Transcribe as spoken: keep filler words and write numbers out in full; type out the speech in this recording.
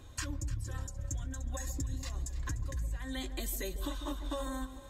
Two to one West New York. I go silent and say ha ha ha.